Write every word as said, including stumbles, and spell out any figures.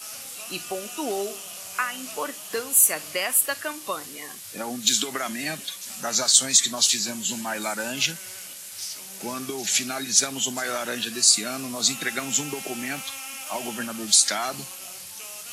e pontuou a importância desta campanha. É um desdobramento das ações que nós fizemos no Maio Laranja. Quando finalizamos o Maio Laranja desse ano, nós entregamos um documento ao governador do estado,